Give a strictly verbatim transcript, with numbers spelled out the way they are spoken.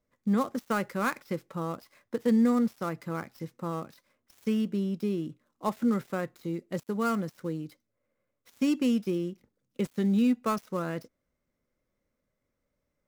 not the psychoactive part, but the non-psychoactive part, C B D, often referred to as the wellness weed. C B D is the new buzzword